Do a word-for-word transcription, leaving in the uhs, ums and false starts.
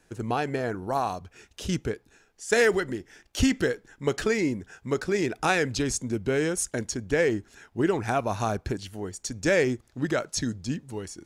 with my man Rob. Keep it. Say it with me. Keep it McLean. McLean. I am Jason DeBellis, and today we don't have a high-pitched voice. Today we got two deep voices.